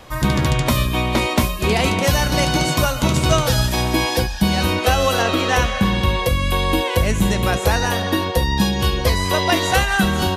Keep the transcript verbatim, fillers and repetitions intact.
Y hay que darle gusto al gusto, y al cabo la vida es de pasada.